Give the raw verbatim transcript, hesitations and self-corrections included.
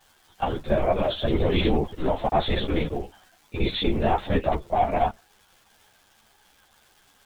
el terra del senyoriu no facis niu, i si n'ha fet el pare,